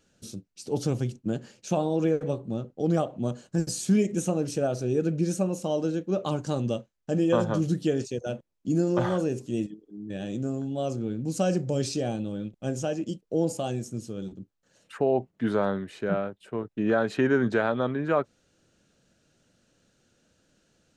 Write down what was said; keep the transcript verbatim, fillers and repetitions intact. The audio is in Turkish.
İşte o tarafa gitme. Şu an oraya bakma. Onu yapma. Hani sürekli sana bir şeyler söylüyor. Ya da biri sana saldıracak oluyor arkanda. Hani ya da Aha. durduk yere şeyler. İnanılmaz etkileyici bir oyun yani. İnanılmaz bir oyun. Bu sadece başı yani oyun. Hani sadece ilk on saniyesini söyledim. Çok güzelmiş ya. Çok iyi. Yani şey dedin cehennem deyince